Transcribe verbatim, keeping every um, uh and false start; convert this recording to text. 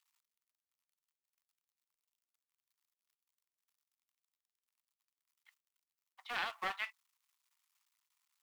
আচ্ছা, বাজেট